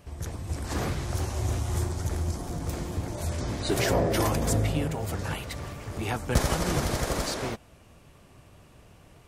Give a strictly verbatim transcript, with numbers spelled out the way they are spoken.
The chalk drawings appeared overnight. We have been unable to explain.